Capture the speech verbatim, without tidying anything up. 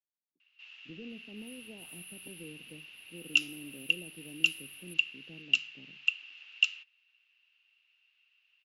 Divenne famosa a Capo Verde, pur rimanendo relativamente sconosciuta all'estero.